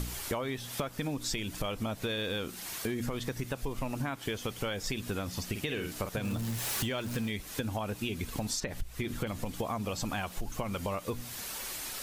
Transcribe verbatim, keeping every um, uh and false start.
Jag har ju sagt emot Silt förut, men att eh, ifall vi ska titta på från de här tre så tror jag Silt är den som sticker ut. För att den gör lite nytt, den har ett eget koncept till skillnad från två andra som är fortfarande bara upp